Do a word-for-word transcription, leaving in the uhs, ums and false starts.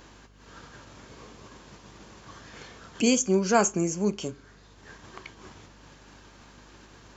песни ужасные звуки